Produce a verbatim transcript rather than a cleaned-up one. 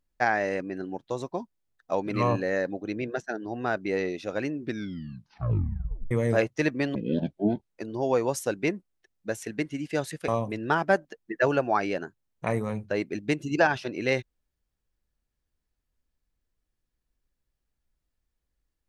من المرتزقه او من اه. المجرمين مثلا ان هم بي- شغالين بال ايوه ايوه. فهيطلب منه ان هو يوصل بنت، بس البنت دي فيها صفه اه. من معبد لدوله معينه. ايوه ايوه. طيب البنت دي بقى عشان اله.